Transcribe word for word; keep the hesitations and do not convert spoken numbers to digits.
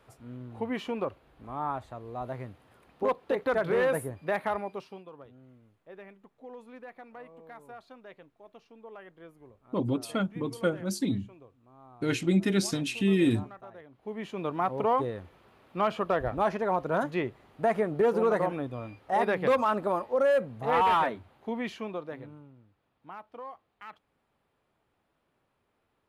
খুবই সুন্দর মাশাআল্লাহ। দেখেন প্রত্যেকটা ড্রেস দেখার মতো সুন্দর ভাই। এই দেখেন একটু ক্লোজলি দেখেন ভাই, একটু কাছে আসেন, দেখেন কত সুন্দর লাগে ড্রেসগুলো। Oh, boto fé, boto fé, assim. Eu acho bem interessante que দেখেন খুবই সুন্দর, মাত্র নয়শো টাকা। নয়শো টাকা মাত্র, হ্যাঁ জি। দেখেন ড্রেসগুলো দেখেন একদম আনকমন। ওরে ভাই খুবই সুন্দর, দেখেন মাত্র আট